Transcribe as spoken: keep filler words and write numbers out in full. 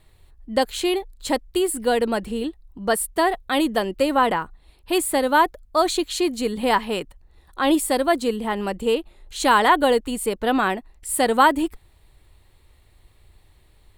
दक्षिण छत्तीसगडमधील बस्तर आणि दंतेवाडा हे सर्वात अशिक्षित जिल्हे आहेत आणि सर्व जिल्ह्यांमध्ये शाळा गळतीचे प्रमाण सर्वाधिक.